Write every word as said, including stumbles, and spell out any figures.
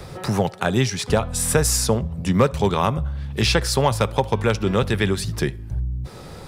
pouvant aller jusqu'à seize sons du mode programme, et chaque son a sa propre plage de notes et vélocité.